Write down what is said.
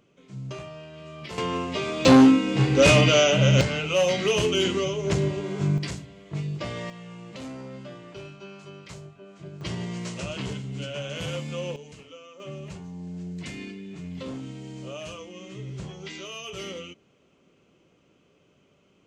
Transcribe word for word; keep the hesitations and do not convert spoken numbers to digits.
Down that long, lonely road, I didn't have no love. I was all alone.